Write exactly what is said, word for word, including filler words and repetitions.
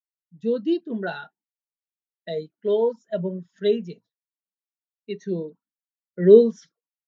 যদি তোমরা এই ক্লোজ এবং ফ্রেজের কিছু রুলস